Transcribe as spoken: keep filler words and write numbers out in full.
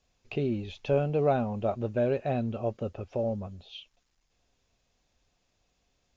Keys turned around at the very end of the performance.